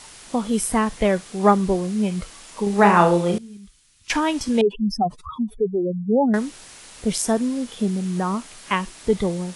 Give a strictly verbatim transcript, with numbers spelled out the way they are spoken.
while he sat there grumbling and growling and trying to make himself comfortable and warm, there suddenly came a knock at the door.